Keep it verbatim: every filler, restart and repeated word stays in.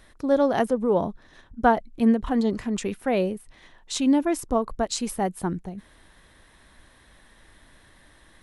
little as a rule, but in the pungent country phrase, she never spoke but she said something.